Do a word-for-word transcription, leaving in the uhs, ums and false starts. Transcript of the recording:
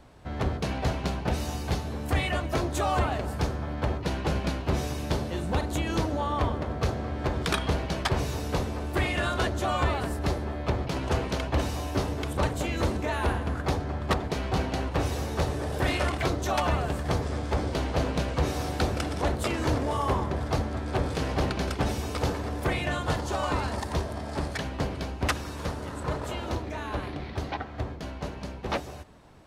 Freedom from choice is what you want. Freedom of choice is what you got. Freedom from choice is what you want. Freedom of choice is what you got.